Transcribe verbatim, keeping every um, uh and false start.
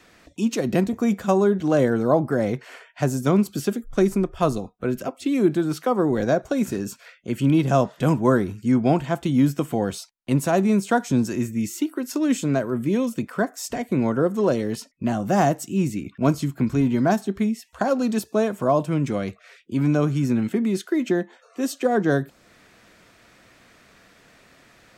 Each identically colored layer, they're all gray, has its own specific place in the puzzle, but it's up to you to discover where that place is. If you need help, don't worry, you won't have to use the Force. Inside the instructions is the secret solution that reveals the correct stacking order of the layers. Now that's easy. Once you've completed your masterpiece, proudly display it for all to enjoy. Even though he's an amphibious creature, this Jar Jar